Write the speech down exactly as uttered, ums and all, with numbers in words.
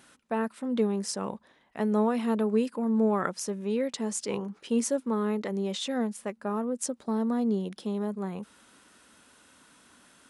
back from doing so, and though I had a week or more of severe testing, peace of mind and the assurance that God would supply my need came at length.